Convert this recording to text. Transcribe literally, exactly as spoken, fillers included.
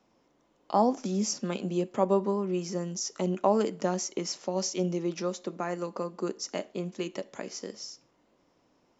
All these might be probable reasons, and all it does is force individuals to buy local goods at inflated prices.